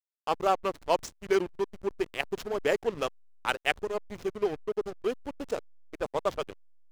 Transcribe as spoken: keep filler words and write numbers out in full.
আমরা আপনার সফট স্কিলের উন্নতি করতে এত সময় ব্যয় করলাম, আর এখন আপনি সেগুলো অন্য কোথাও প্রয়োগ করতে চান? এটা হতাশাজনক।